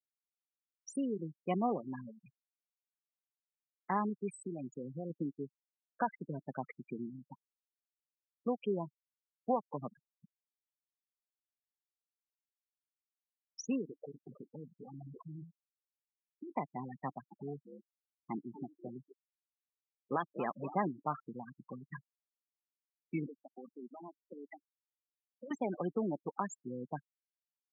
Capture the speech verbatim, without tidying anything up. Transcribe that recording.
Siiri ja Nolonainen. Äänitys Silensee Helsinki kaksituhattakaksikymmentä. Lukija Vuokko Hovettu. Siiri kurkusi Ousiamäen. Mitä täällä tapahtuu? Hän ihmetteli. Lattia oli täynnä pahvilaatikoita. Yhdessä puutui vaatteita. Toiseen oli tungettu astioita.